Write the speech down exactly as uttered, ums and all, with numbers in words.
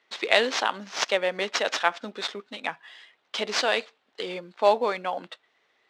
hvis vi alle sammen skal være med til at træffe nogle beslutninger, kan det så ikke øh, foregå enormt